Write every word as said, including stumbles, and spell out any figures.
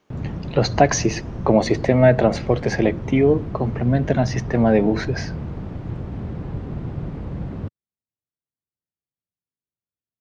Los taxis, como sistema de transporte selectivo, complementan al sistema de buses.